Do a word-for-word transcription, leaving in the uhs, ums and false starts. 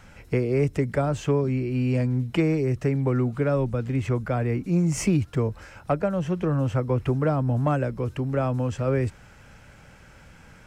eh, este caso y, y en qué está involucrado Patricio Caria. Insisto, acá nosotros nos acostumbramos, mal acostumbramos a veces